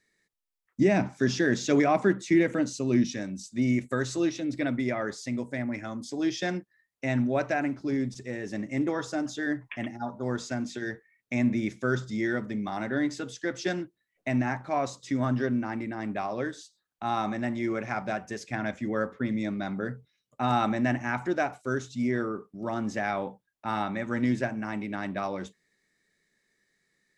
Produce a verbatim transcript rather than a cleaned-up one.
Yeah, for sure. So we offer two different solutions. The first solution is going to be our single family home solution. And what that includes is an indoor sensor, an outdoor sensor, and the first year of the monitoring subscription. And that costs two hundred ninety-nine dollars. Um, and then you would have that discount if you were a premium member. Um, and then after that first year runs out, um, it renews at ninety-nine dollars.